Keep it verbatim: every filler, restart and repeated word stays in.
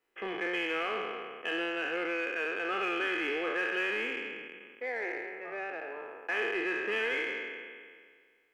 from Camino, and then I heard a, a, another lady. Who was that lady? Terry. And is it Terry?